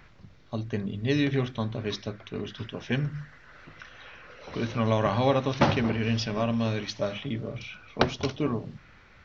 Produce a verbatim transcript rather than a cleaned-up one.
haldinn í Niðju fjórtánda fyrsta tvö þúsund tuttugu og fimm. Guðfinna Lára Hávarðardóttir kemur hér inn sem varamaður í stað Hlífar Rolfsdóttur og